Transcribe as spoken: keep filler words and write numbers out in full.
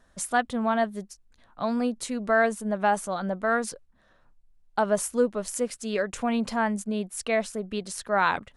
I slept in one of the t- only two berths in the vessel, and the berths of a sloop of sixty or twenty tons need scarcely be described.